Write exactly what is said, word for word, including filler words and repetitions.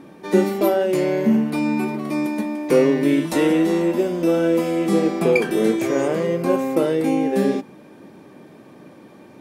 The fire, though we didn't light it, but we're trying to fight it.